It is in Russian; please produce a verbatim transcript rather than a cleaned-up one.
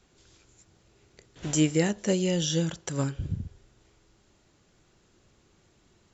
девятая жертва